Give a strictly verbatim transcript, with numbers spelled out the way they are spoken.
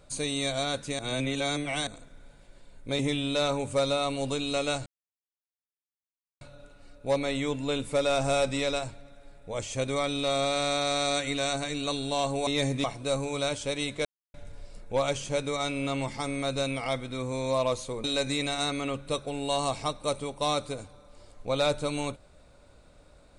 سيئات أعمالنا من يهده الله فلا مضل له ومن يضلل فلا هادي له وأشهد أن لا إله إلا الله ويهدي وحده لا شريك له وأشهد أن محمدا عبده ورسوله. الذين آمنوا اتقوا الله حق تقاته ولا تموتن